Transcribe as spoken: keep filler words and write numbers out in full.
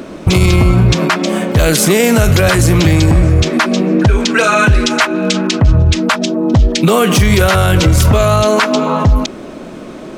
Я с ней на край земли. Ночью я не спал.